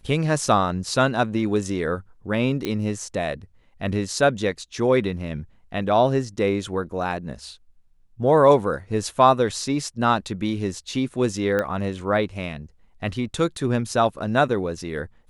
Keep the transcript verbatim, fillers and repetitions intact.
King Hassan, son of the Wazir, reigned in his stead, and his subjects joyed in him, and all his days were gladness. Moreover, his father ceased not to be his chief Wazir on his right hand, and he took to himself another Wazir,